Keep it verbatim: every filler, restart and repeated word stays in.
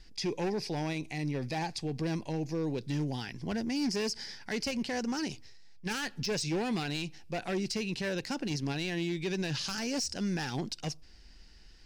to overflowing, and your vats will brim over with new wine. What it means is, are you taking care of the money? Not just your money, but are you taking care of the company's money? Are you giving the highest amount of